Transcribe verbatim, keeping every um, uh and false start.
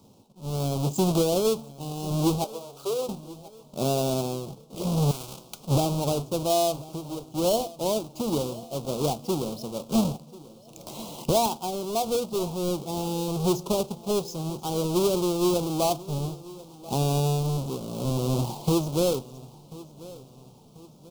uh, which is great, and we have improved uh, Samurai Seva previous year, or two years ago, yeah, two years ago. Yeah, I love Razorhead, and he's quite a person. I really, really love him, and uh, he's great.